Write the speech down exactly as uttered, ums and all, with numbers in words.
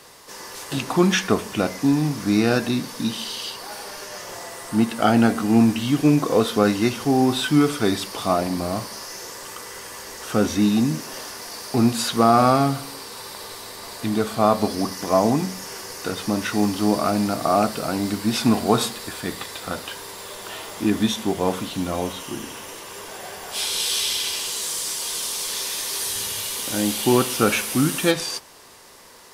Die Kunststoffplatten werde ich mit einer Grundierung aus Vallejo Surface Primer versehen, und zwar in der Farbe Rotbraun, dass man schon so eine Art, einen gewissen Rosteffekt hat. Ihr wisst, worauf ich hinaus will. Ein kurzer Sprühtest.